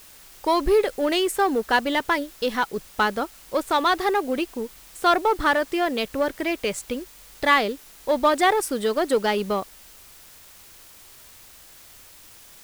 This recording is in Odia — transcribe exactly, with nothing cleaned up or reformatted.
କୋଭିଡ୍ ଉଣେଇଶ ମୁକାବିଲା ପାଇଁ ଏହା ଉତ୍ପାଦ ଓ ସମାଧାନଗୁଡ଼ିକୁ ସର୍ବଭାରତୀୟ ନେଟୱର୍କରେ ଟେଷ୍ଟିଂ, ଟ୍ରାଏଲ ଓ ବଜାର ସୁଯୋଗ ଯୋଗାଇବ ।